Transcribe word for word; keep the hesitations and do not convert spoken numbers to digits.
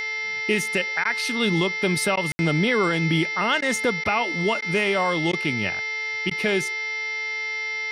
is to actually look themselves in the mirror and be honest about what they are looking at. Because